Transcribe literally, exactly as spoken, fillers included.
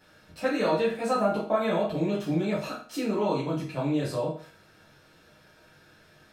테디 어제 회사 단톡방에요. 동료 두 명의 확진으로 이번 주 격리해서